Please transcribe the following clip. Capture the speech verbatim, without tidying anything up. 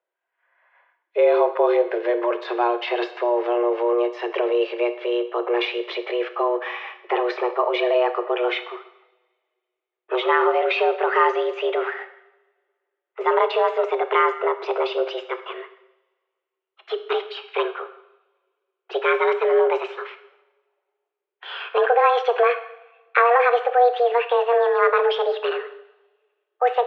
Jeho pohyb vyburcoval čerstvou vlnu vůně cedrových větví pod naší přikrývkou, kterou jsme použili jako podložku. Možná ho vyrušil procházející duch. Zamračila jsem se do prázdna před naším přístavkem. Jdi pryč, Franku. Přikázala jsem mu beze slov. Venku byla ještě tma, ale noha vystupující z vlhké země měla barvu šedých perel. Úsek